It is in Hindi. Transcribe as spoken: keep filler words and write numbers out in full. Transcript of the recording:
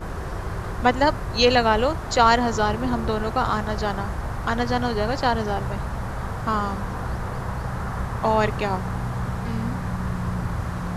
मतलब ये लगा लो चार हजार में हम दोनों का आना जाना आना जाना हो जाएगा चार हजार में। हाँ और क्या। हम्म